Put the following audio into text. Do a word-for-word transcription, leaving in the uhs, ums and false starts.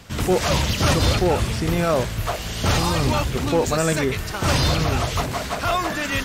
Tepuk, tepuk sini kau. Hmm, tepuk mana lagi? Hmm.